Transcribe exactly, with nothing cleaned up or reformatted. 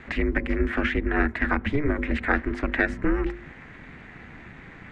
Team beginnen, verschiedene Therapiemöglichkeiten zu testen.